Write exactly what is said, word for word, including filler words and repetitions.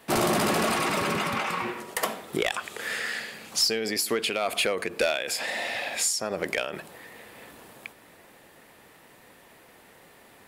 Yeah. As soon as you switch it off, choke, it dies. Son of a gun.